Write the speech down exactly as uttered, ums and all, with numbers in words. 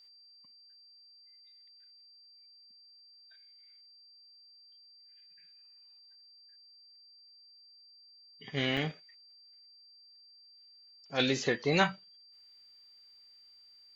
हम्म। अली सेठी ना।